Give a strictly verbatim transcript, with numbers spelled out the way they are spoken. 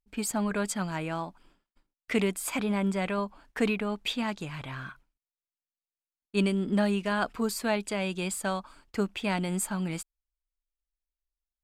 비성으로 정하여 그릇 살인한 자로 그리로 피하게 하라. 이는 너희가 보수할 자에게서 도피하는 성을